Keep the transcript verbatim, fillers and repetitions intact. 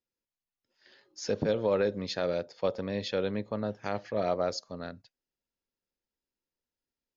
سپهر وارد میشود. فاطمه اشاره میکند حرف را عوض کنند.